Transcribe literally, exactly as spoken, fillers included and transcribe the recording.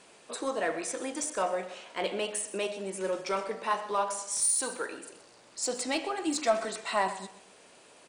tool that I recently discovered, and it makes making these little drunkard path blocks super easy. So to make one of these drunkard path